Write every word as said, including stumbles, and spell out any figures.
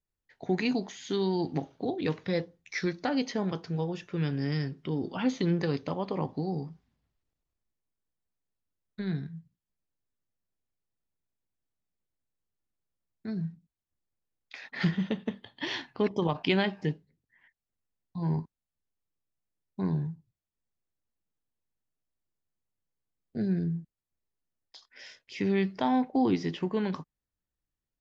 고기국수 먹고 옆에 귤따기 체험 같은 거 하고 싶으면은 또 할 수 있는 데가 있다고 하더라고. 응, 응. 그것도 맞긴 할 듯. 어, 어, 응. 귤 따고 이제 조금은 가,